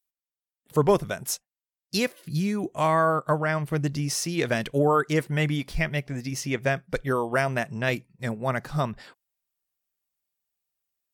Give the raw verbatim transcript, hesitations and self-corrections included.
for both events. If you are around for the D C event, or if maybe you can't make the D C event, but you're around that night and want to come,